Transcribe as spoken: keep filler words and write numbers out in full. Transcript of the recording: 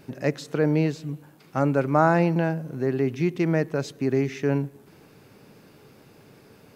Extremism undermines the legitimate aspiration